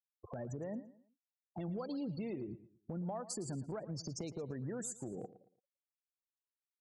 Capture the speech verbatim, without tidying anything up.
president? And what do you do when Marxism threatens to take over your school?